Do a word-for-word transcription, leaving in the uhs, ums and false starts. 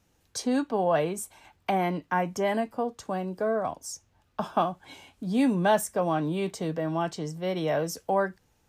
two boys, and identical twin girls. Oh, you must go on YouTube and watch his videos, or